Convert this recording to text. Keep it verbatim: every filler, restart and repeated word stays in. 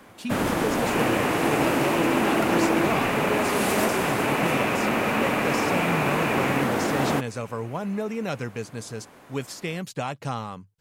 Keep the business rolling. Make the same no-brainer decision as over one million other businesses with Stamps dot com.